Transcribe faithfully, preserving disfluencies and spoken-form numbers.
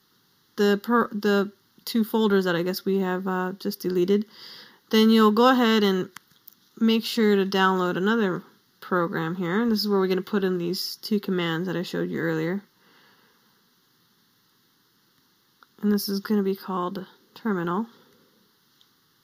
the per the two folders that I guess we have uh, just deleted, then you'll go ahead and make sure to download another program here. And this is where we're going to put in these two commands that I showed you earlier. And this is going to be called Terminal.